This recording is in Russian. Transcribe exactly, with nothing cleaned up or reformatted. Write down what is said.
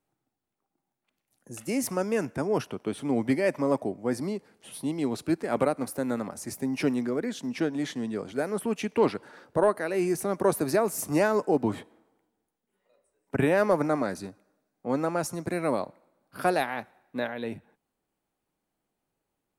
Здесь момент того, что то есть, ну, убегает молоко, возьми, сними его с плиты, обратно встань на намаз. Если ты ничего не говоришь, ничего лишнего не делаешь. В данном случае тоже. Пророк алейхиссалам просто взял, снял обувь прямо в намазе. Он намаз не прерывал. Халя на алей.